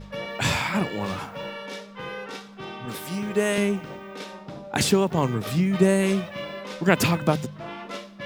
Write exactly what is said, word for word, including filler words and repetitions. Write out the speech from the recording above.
I don't want to. Review day. I show up on review day. We're going to talk about the